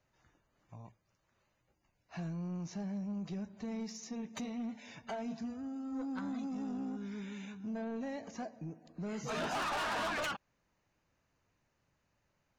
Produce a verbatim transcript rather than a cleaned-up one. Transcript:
어. 항상 곁에 있을게 I do, I do. 널 내 사... 널 사...